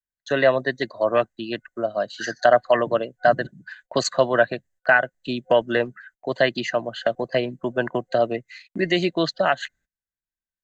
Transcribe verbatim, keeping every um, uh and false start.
Actually আমাদের যে ঘরোয়া ক্রিকেট গুলা হয় সেসব তারা ফলো করে, তাদের খোঁজ খবর রাখে, কার কি প্রবলেম, কোথায় কি সমস্যা, কোথায় ইমপ্রুভমেন্ট করতে হবে। বিদেশি কোচ তো